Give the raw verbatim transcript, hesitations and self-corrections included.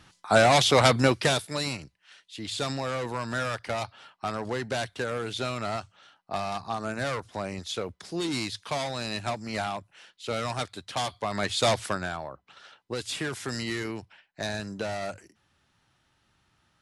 I also have no Kathleen. She's somewhere over America on her way back to Arizona uh, on an airplane. So please call in and help me out so I don't have to talk by myself for an hour. Let's hear from you. And uh,